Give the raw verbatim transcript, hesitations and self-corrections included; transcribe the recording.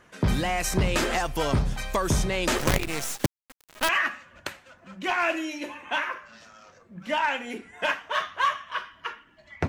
Last name ever, first name greatest. Ha! Got him! Got him!